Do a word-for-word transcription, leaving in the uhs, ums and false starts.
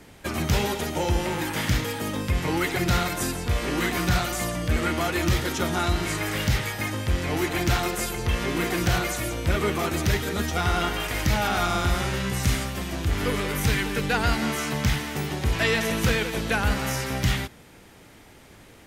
Pole to pole, we can dance, we can dance. Everybody look at your hands. We can dance, we can dance. Everybody's taking a chance. Well, it's safe to dance. Yes, it's safe to dance.